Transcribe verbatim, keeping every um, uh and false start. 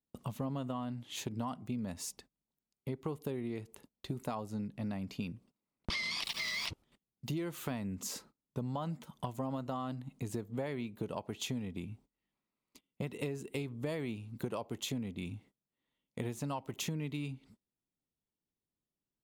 of Ramadan should not be missed. April thirtieth, two thousand nineteen. Dear friends, the month of Ramadan is a very good opportunity. It is a very good opportunity. It is an opportunity